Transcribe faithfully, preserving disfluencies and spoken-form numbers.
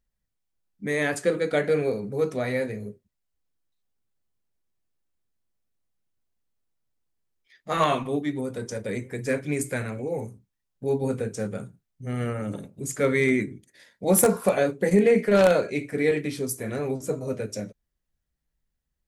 मैं आजकल का कार्टून बहुत वाहियात है वो। हाँ वो भी बहुत अच्छा था, एक जापानीज था ना वो वो बहुत अच्छा था। हाँ उसका भी वो सब फ- पहले का एक रियलिटी शोज थे ना, वो सब बहुत अच्छा था।